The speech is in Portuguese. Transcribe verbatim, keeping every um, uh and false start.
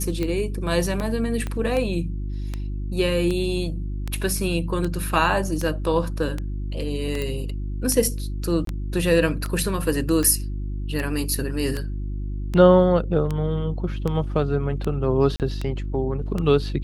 direito, mas é mais ou menos por aí. E aí, tipo assim, quando tu fazes a torta, é, não sei se tu, tu, tu, geral- tu costuma fazer doce, geralmente sobremesa. Não, eu não costumo fazer muito doce, assim, tipo, o único doce